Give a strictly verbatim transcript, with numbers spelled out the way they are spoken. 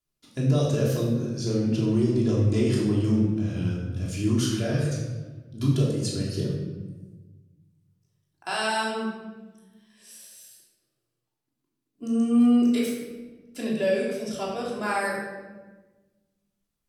En dat hè, van zo'n zo'n reel die dan negen miljoen uh, views krijgt, doet dat iets met je? Um, mm, ik vind het leuk, ik vind het grappig, maar